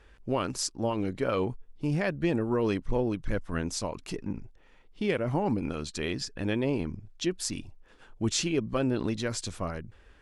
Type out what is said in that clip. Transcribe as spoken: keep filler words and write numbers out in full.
Once, long ago, he had been a roly-poly pepper and salt kitten. He had a home in those days and a name, Gypsy, which he abundantly justified.